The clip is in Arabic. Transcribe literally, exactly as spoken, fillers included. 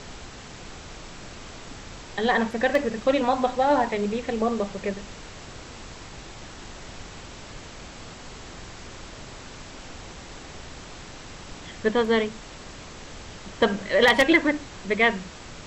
لا انا افتكرتك بتدخلي المطبخ بقى وهتعمليه في المطبخ وكده. بتهزري؟ طب لا شكلك بت... بجد.